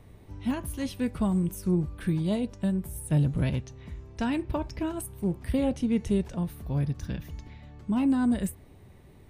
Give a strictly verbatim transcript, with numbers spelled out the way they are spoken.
Herzlich willkommen zu Create and Celebrate, dein Podcast, wo Kreativität auf Freude trifft. Mein Name ist